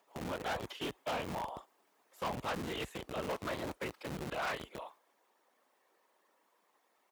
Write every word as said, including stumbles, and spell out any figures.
ผมมานั่งคิดไปหมอสองพันยี่สิบแล้วรถมันยังติดกันอยู่ได้อีกเหรอ